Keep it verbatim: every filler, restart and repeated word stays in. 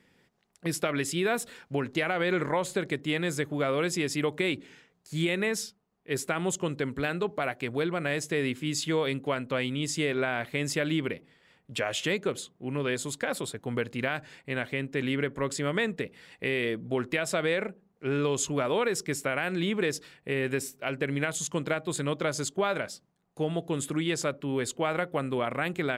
establecidas, voltear a ver el roster que tienes de jugadores y decir, ok, ¿quiénes estamos contemplando para que vuelvan a este edificio en cuanto a inicie la agencia libre? Josh Jacobs, uno de esos casos, se convertirá en agente libre próximamente. Eh, volteas a ver los jugadores que estarán libres eh, de, al terminar sus contratos en otras escuadras. ¿Cómo construyes a tu escuadra cuando arranque la